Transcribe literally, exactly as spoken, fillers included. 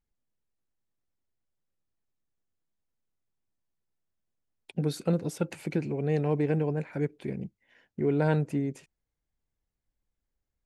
بص، انا اتأثرت بفكرة الاغنية ان هو بيغني اغنية لحبيبته يعني، يقول لها انت